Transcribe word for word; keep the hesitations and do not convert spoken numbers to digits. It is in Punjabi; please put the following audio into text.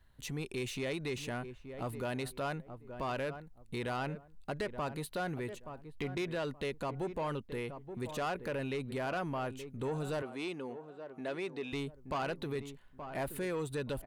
ਪੱਛਮੀ ਏਸ਼ੀਆਈ ਦੇਸ਼ਾਂ ਅਫ਼ਗ਼ਾਨਿਸਤਾਨ, ਭਾਰਤ, ਈਰਾਨ ਅਤੇ ਪਾਕਿਸਤਾਨ ਵਿੱਚ ਟਿੱਡੀ ਦਲ ਤੇ ਕਾਬੂ ਪਾਉਣ ਉੱਤੇ ਵਿਚਾਰ ਕਰਨ ਲਈ ਗਿਆਰਾਂ ਮਾਰਚ ਦੋ ਹਜ਼ਾਰ ਵੀਹ ਨੂੰ ਨਵੀਂ ਦਿੱਲੀ, ਭਾਰਤ ਵਿੱਚ ਐੱਫ ਏ ਓਜ਼ ਦੇ ਦਫ਼ਤਰ